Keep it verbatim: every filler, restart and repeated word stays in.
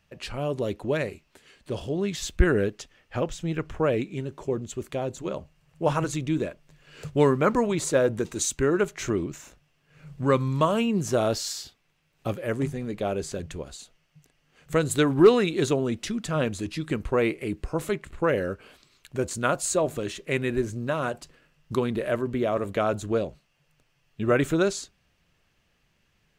a childlike way. The Holy Spirit helps me to pray in accordance with God's will. Well, how does he do that? Well, remember we said that the Spirit of truth reminds us of everything that God has said to us. Friends, there really is only two times that you can pray a perfect prayer that's not selfish and it is not going to ever be out of God's will. You ready for this?